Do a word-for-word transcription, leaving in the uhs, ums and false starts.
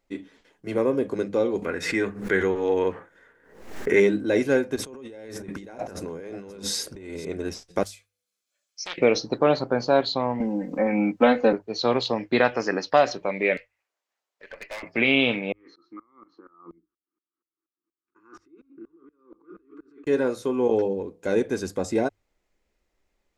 Mi mamá me comentó algo parecido, pero el- la isla del tesoro ya es de piratas, ¿no? ¿Eh? No es de, en el espacio. Sí, pero si te pones a pensar, son en Planeta del Tesoro, son piratas del espacio también. El Capitán Flynn y esos, ¿no? O sea, Que eran solo cadetes espaciales.